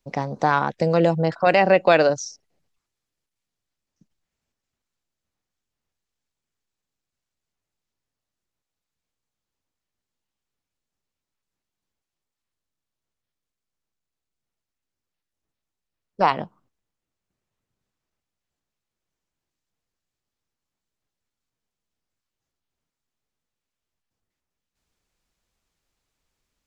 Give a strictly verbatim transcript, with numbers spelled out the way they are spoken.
encantaba. Tengo los mejores recuerdos. Claro.